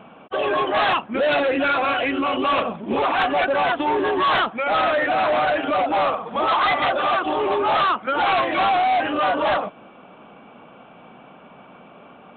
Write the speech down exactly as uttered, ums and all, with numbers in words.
لا إله إلا الله محمد رسول الله لا إله إلا الله محمد رسول الله لا إله إلا الله